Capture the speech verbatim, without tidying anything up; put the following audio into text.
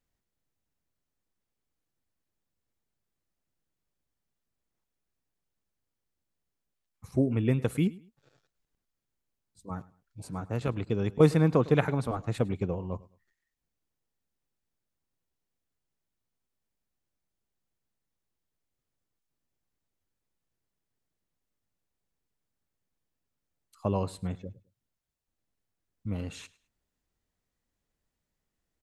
فوق من اللي انت فيه. اسمع، ما سمعتهاش قبل كده دي، كويس ان انت قلت لي حاجه ما سمعتهاش قبل كده والله. خلاص ماشي. ماشي.